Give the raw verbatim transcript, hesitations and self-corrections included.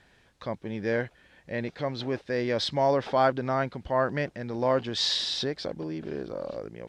company there. And it comes with a, a smaller five to nine compartment and the larger six, I believe it is. Uh, let me